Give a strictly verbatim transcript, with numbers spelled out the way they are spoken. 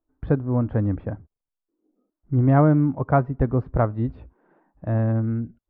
przed wyłączeniem się. Nie miałem okazji tego sprawdzić,